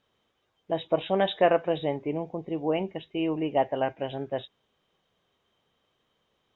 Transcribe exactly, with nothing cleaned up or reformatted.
Les persones que representin un contribuent que estigui obligat a la presentació